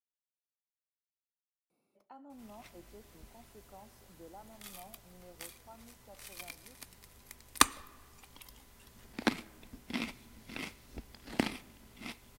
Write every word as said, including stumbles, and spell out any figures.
Cet amendement était une conséquence de l'amendement numéro trois mille quatre-vingt-dix.